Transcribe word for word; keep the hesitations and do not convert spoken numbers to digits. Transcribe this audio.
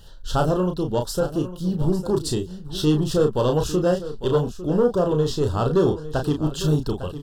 সাধারণত বক্সারকে কি ভুল করছে সে বিষয়ে পরামর্শ দেয় এবং কোনো কারণে সে হারলেও তাকে উৎসাহিত করে।